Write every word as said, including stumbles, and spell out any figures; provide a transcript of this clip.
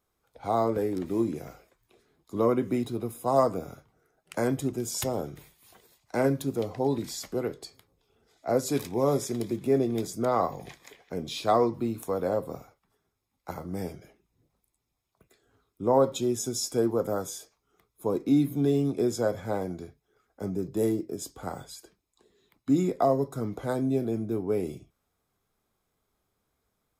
Hallelujah. Glory be to the Father, and to the Son, and to the Holy Spirit, as it was in the beginning, is now, and shall be forever. Amen. Lord Jesus, stay with us, for evening is at hand, and the day is past. Be our companion in the way,